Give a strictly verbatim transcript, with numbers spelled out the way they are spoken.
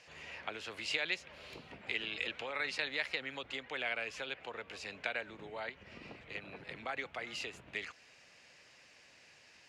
a los oficiales, el, el poder realizar el viaje y al mismo tiempo el agradecerles por representar al Uruguay en, en varios países del